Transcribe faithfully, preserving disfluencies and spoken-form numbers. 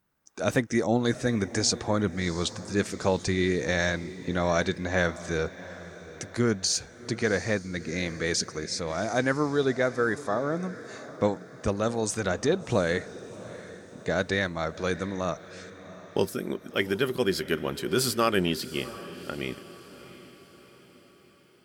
I think the only thing that disappointed me was the difficulty, and you know, I didn't have the the goods to get ahead in the game, basically. So I, I never really got very far in them, but the levels that I did play, goddamn, I played them a lot. Well, the thing, like the difficulty is a good one too. This is not an easy game. I mean,